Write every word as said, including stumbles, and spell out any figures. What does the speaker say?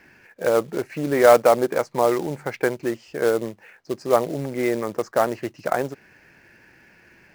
äh, viele ja damit erstmal unverständlich ähm, sozusagen umgehen und das gar nicht richtig einsetzen.